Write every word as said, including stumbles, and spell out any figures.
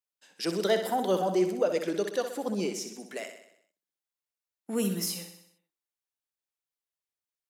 Je voudrais prendre rendez-vous avec le docteur Fournier, s'il vous plaît. Oui, monsieur.